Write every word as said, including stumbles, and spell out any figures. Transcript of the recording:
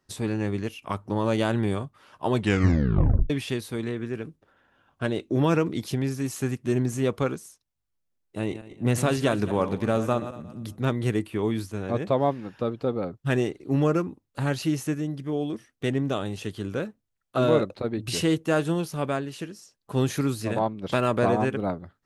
söylenebilir. Aklıma da gelmiyor. Ama genel bir şey söyleyebilirim. Hani umarım ikimiz de istediklerimizi yaparız. Yani mesaj geldi bu arada. Birazdan gitmem gerekiyor o yüzden Ha, hani. tamamdır. Tabii tabii abi. Hani umarım her şey istediğin gibi olur. Benim de aynı şekilde. Ee, Umarım tabii Bir ki. şeye ihtiyacın olursa haberleşiriz. Konuşuruz yine. Tamamdır. Ben haber Tamamdır ederim. abi.